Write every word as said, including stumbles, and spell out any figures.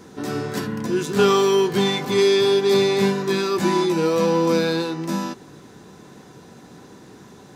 There's no beginning, there'll be no end.